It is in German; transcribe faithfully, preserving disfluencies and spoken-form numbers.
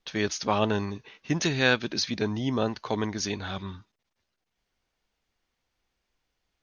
wir jetzt warnen, hinterher wird es wieder niemand kommen gesehen haben.